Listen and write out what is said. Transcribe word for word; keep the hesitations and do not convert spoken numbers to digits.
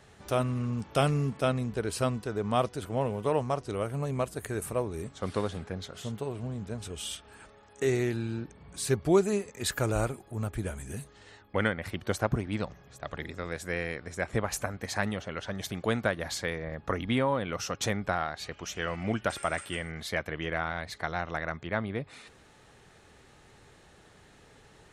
tan tan tan interesante de martes, como, bueno, como todos los martes, la verdad es que no hay martes que defraude, ¿eh? Son todos intensos. Son todos muy intensos. El, ¿Se puede escalar una pirámide? Bueno, en Egipto está prohibido, está prohibido desde, desde hace bastantes años. En los años cincuenta ya se prohibió, en los ochenta se pusieron multas para quien se atreviera a escalar la Gran Pirámide.